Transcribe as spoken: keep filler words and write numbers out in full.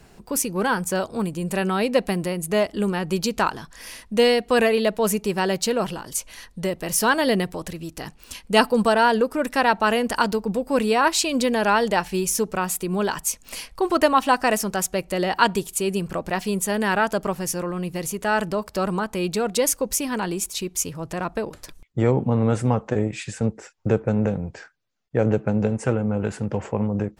Cu siguranță, unii dintre noi dependenți de lumea digitală, de părerile pozitive ale celorlalți, de persoanele nepotrivite, de a cumpăra lucruri care aparent aduc bucuria și, în general, de a fi suprastimulați. Cum putem afla care sunt aspectele adicției din propria ființă, ne arată profesorul universitar doctor Matei Georgescu, psihanalist și psihoterapeut. Eu mă numesc Matei și sunt dependent, iar dependențele mele sunt o formă de